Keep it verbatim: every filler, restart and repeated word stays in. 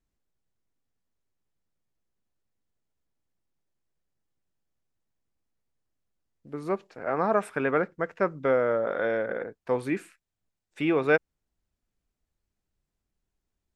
بالظبط. انا اعرف، خلي بالك، مكتب آه، آه، توظيف، في وظائف.